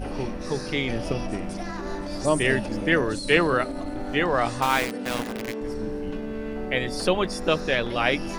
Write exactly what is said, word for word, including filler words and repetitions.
co cocaine and something. something. They're just, they were they were they were a high hell in this movie, and it's so much stuff that I liked